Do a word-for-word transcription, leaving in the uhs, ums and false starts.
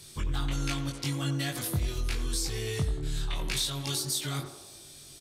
When I'm alone with you I never feel lucid. I wish I wasn't struck